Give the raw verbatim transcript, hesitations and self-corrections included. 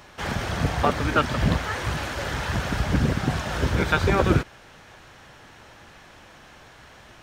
あ、飛び立っちゃった。写真は撮る。